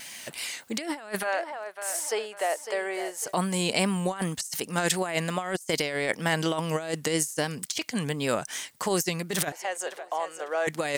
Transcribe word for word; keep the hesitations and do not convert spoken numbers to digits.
We do, however, however see that see there that is on the M one Pacific Motorway in the Morisset area at Mandalong Road, there's um, chicken manure causing a bit of a hazard on the roadway.